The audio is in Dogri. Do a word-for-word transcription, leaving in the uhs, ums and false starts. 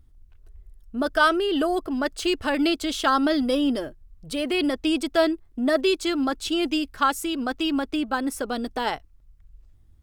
मकामी लोक मच्छी फड़ने च शामल नेईं न, जेह्‌दे नतीजतन नदी च मच्छियें दी खासी मती मती बन्न सबन्नता ऐ।